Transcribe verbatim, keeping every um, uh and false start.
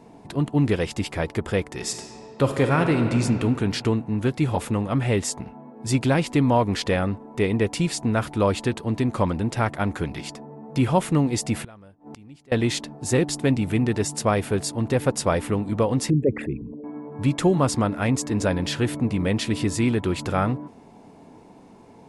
und Ungerechtigkeit geprägt ist. Doch gerade in diesen dunklen Stunden wird die Hoffnung am hellsten. Sie gleicht dem Morgenstern, der in der tiefsten Nacht leuchtet und den kommenden Tag ankündigt. Die Hoffnung ist die Flamme, die nicht erlischt, selbst wenn die Winde des Zweifels und der Verzweiflung über uns hinwegfegen. Wie Thomas Mann einst in seinen Schriften die menschliche Seele durchdrang,